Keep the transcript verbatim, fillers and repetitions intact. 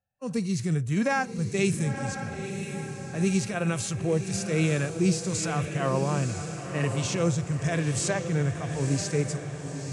I don't think he's going to do that, but they think he's going to. I think he's got enough support to stay in at least till South Carolina. And if he shows a competitive second in a couple of these states,